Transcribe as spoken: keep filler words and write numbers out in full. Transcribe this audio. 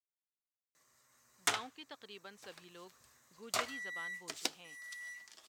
گاؤں کے تقریباً سبھی لوگ گوجری زبان بولتے ہیں۔